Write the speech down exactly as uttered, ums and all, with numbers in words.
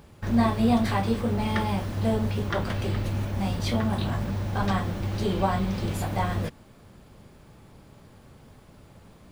นานหรือยังคะที่คุณแม่เริ่มผิดปกติในช่วงหลังๆประมาณกี่วันกี่สัปดาห์